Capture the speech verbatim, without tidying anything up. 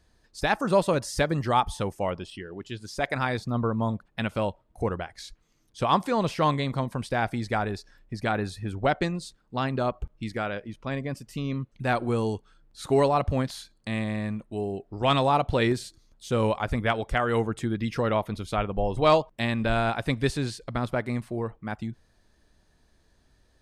Stafford's also had seven drops so far this year, which is the second highest number among N F L quarterbacks. So I'm feeling a strong game coming from Staffy. He's got his he's got his his weapons lined up. He's got a he's playing against a team that will score a lot of points and will run a lot of plays. So I think that will carry over to the Detroit offensive side of the ball as well. And uh, I think this is a bounce back game for Matthew